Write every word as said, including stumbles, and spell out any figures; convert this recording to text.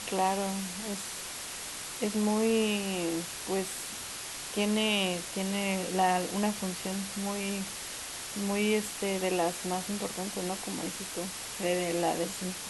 Claro, es es muy, pues, tiene tiene la una función muy muy, este, de las más importantes, ¿no? Como dices tú, de de la